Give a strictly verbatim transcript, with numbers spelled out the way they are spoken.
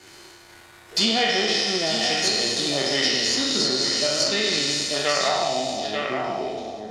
Dehydration reactions and dehydration synthesis have staining and are all